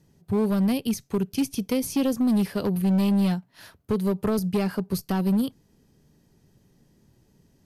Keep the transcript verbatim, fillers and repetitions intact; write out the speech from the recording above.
плуване и спортистите си размениха обвинения. Под въпрос бяха поставени